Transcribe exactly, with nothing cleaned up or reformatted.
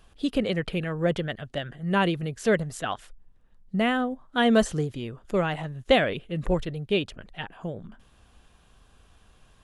He can entertain a regiment of them and not even exert himself. Now I must leave you, for I have a very important engagement at home."